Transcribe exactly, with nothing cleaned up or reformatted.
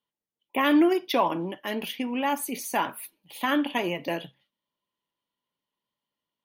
Ganwyd John yn Rhiwlas Isaf, Llanrhaeadr.